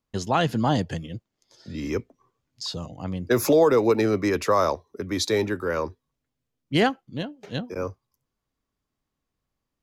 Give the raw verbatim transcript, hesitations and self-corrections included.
his life, in my opinion. Yep. So, I mean, in Florida, it wouldn't even be a trial. It'd be stand your ground. Yeah. Yeah. Yeah. Yeah.